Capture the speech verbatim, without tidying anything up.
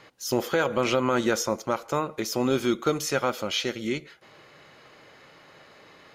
Son frère Benjamin Hyacinthe Martin et son neveu Comme Séraphin Cherrier